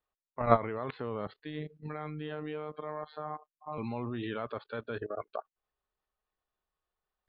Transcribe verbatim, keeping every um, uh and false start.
Per arribar al seu destí, Brandy havia de travessar el molt vigilat estret de Gibraltar.